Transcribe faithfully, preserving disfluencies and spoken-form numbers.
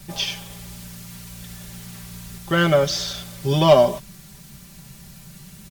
Grant us love.